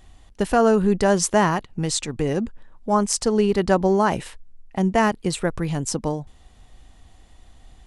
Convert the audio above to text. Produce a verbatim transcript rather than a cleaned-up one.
The fellow who does that, Mister Bibb, wants to lead a double life, and that is reprehensible.